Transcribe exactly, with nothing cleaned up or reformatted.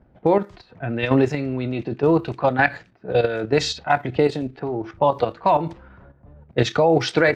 port, and the only thing we need to do to connect uh, this application to spot dot com is go straight